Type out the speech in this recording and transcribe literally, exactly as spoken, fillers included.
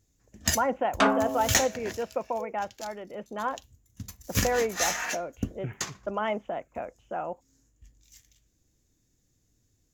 mindset, which, as I said to you just before we got started, is not the fairy dust coach. It's the mindset coach. So